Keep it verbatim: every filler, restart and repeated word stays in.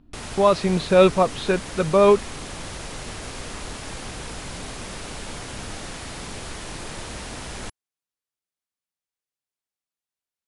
was himself upset the boat.